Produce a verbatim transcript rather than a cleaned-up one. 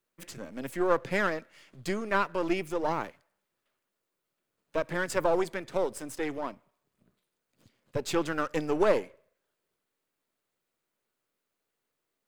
to them. And if you're a parent, do not believe the lie that parents have always been told since day one, that children are in the way.